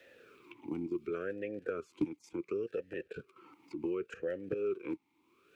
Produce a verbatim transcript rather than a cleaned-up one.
When the blinding dusk had settled a bit, the boy trembled and